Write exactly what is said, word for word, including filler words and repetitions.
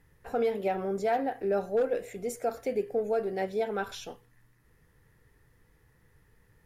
Première Guerre mondiale, leur rôle fut d'escorter des convois de navires marchands.